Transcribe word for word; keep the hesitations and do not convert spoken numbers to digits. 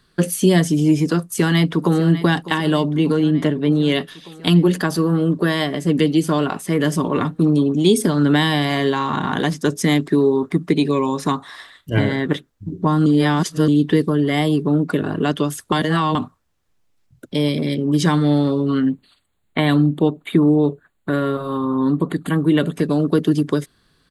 qualsiasi situazione tu comunque hai l'obbligo di intervenire e in quel caso comunque se viaggi sola sei da sola, quindi lì secondo me è la, la situazione più, più pericolosa, Eh, eh, perché quando hai i tuoi colleghi, comunque la, la tua squadra è, diciamo, mh, è un po' più, eh, un po' più tranquilla perché comunque tu ti puoi